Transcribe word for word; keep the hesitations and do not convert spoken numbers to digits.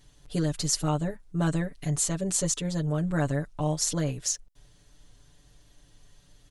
He left his father, mother, and seven sisters and one brother, all slaves.